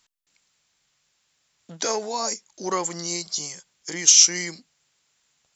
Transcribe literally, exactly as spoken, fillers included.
давай уравнение решим